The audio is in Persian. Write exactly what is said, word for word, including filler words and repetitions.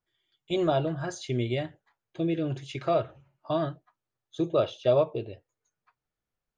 این معلوم هست چی میگه؟ تو میری اون تو چی کار؟ هان؟ زود باش جواب بده.